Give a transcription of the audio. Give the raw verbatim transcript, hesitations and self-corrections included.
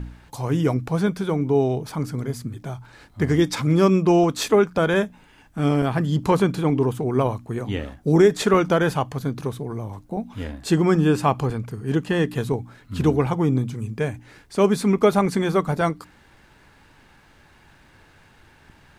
거의 영 퍼센트 정도 상승을 했습니다. 근데 그게 작년도 칠월 달에 한 이 퍼센트 정도로서 올라왔고요. 예. 올해 칠월 달에 사 퍼센트로서 올라왔고 예. 지금은 이제 사 퍼센트 이렇게 계속 기록을 음. 하고 있는 중인데 서비스 물가 상승에서 가장